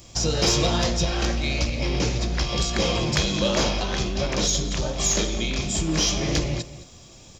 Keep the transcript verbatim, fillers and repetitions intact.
Zweiter geht, es kommt immer anders, und trotzdem nie zu spät.